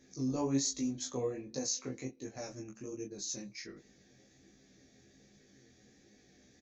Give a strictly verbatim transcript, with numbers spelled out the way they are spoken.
the lowest team score in Test cricket to have included a century.